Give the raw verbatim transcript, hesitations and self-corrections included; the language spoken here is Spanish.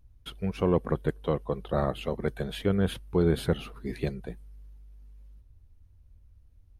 Un solo protector contra sobretensiones puede ser suficiente.